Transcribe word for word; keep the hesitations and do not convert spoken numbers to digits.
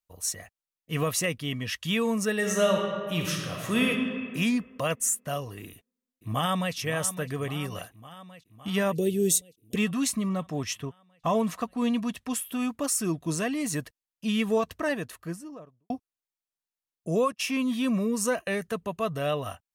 И во всякие мешки он залезал, и в шкафы, и под столы. Мама часто говорила: «Я боюсь, приду с ним на почту, а он в какую-нибудь пустую посылку залезет, и его отправят в Кызыл-Орду». Очень ему за это попадало.